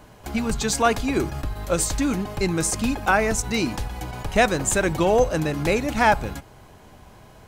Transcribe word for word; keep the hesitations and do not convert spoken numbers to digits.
He was just like you, a student in Mesquite I S D. Kevin set a goal and then made it happen.